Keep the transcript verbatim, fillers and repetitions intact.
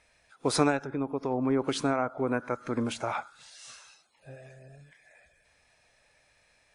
幼い時のことを思い起こしながらこうなっておりました。えー